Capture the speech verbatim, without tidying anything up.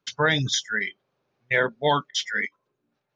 Spring Street, near Bourke Street.